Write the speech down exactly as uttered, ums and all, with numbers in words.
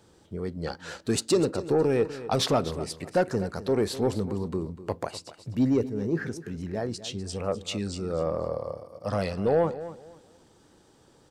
дня. То есть те, на которые аншлаговые спектакли, на которые сложно было бы попасть. Билеты на них распределялись через, через Районо